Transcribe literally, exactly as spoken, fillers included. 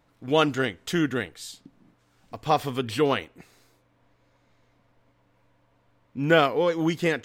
one drink, two drinks, a puff of a joint. No, we can't